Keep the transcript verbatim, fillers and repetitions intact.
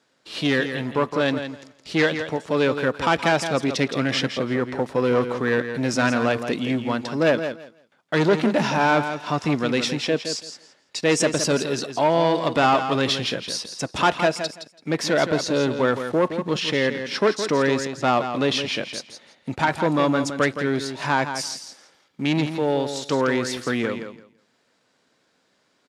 here in Brooklyn. Here at the Portfolio Career Podcast, to help you take ownership of your portfolio career and design a life that you want to live. Are you looking to have healthy relationships? Today's episode is all about relationships. It's a podcast mixer episode where four people shared short stories about relationships. Impactful moments, breakthroughs, hacks, meaningful stories for you.